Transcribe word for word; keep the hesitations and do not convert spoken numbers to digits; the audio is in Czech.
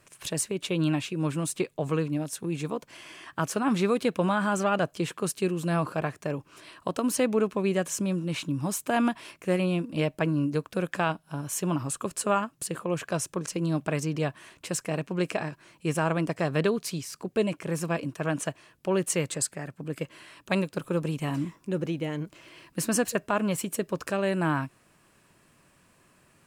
v přesvědčení naší možnosti ovlivňovat svůj život a co nám v životě pomáhá zvládat těžkosti různého charakteru. O tom si budu povídat s mým dnešním hostem, kterým je paní doktorka Simona Hoskovcová, psycholožka z Policejního prezidia České republiky a je zároveň také vedoucí skupiny krizové intervence Policie České republiky. Paní doktorko, dobrý den. Dobrý den. My jsme se před pár měsíci potkali na